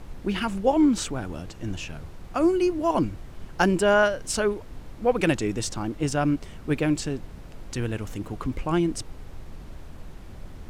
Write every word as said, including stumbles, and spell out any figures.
We have one swear word in the show. Only one. And uh, so what we're going to do this time is um, we're going to do a little thing called compliance.